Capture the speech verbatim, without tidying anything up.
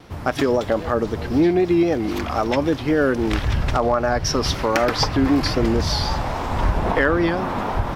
I feel like I'm part of the community and I love it here, and I want access for our students in this area.